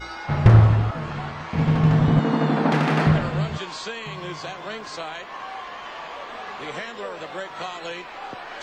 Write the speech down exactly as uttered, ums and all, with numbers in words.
Ranjan Singh is at ringside, the handler of the Great Khali.